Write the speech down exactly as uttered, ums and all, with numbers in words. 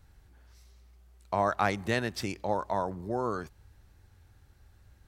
our identity or our worth